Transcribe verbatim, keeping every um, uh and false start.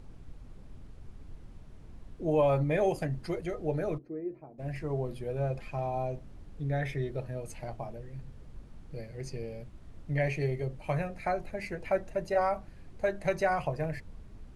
我没有很追，就是我没有追他，但是我觉得他应该是一个很有才华的人。对，而且应该是一个，好像他他是他他家他他家好像是。